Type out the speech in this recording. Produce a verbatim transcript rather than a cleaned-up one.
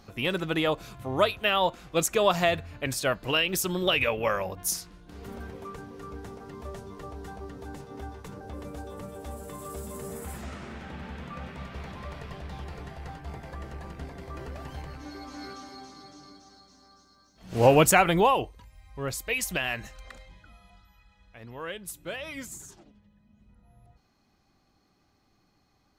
at the end of the video. For right now, let's go ahead and start playing some LEGO Worlds. Whoa, what's happening? Whoa, we're a spaceman. And we're in space.